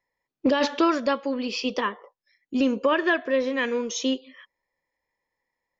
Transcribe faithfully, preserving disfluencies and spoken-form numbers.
Gastos de publicitat: l'import del present anunci